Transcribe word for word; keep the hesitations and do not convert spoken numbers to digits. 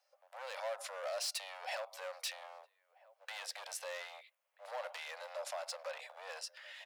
really hard for us to help them to be as good as they want to be, and then they'll find somebody who is.